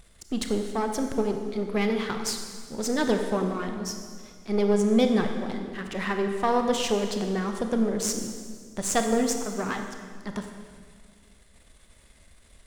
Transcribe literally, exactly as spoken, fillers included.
Between Flotsam Point and Granite House was another four miles, and it was midnight when, after having followed the shore to the mouth of the Mersey, the settlers arrived at the